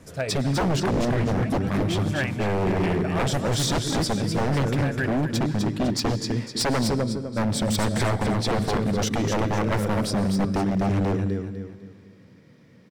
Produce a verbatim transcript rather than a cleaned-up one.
Teknologi også processer bruge teknologi til, selvom man som sagt kan komme til at få måske allerede af fremtiden, når det er det,